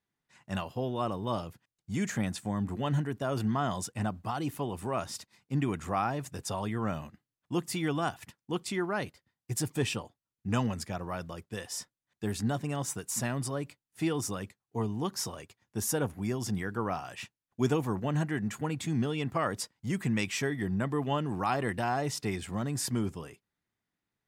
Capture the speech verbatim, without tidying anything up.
and a whole lot of love, you transformed one hundred thousand miles and a body full of rust into a drive that's all your own. Look to your left. Look to your right. It's official. No one's got a ride like this. There's nothing else that sounds like, feels like, or looks like the set of wheels in your garage. With over one hundred twenty-two million parts, you can make sure your number one ride or die stays running smoothly.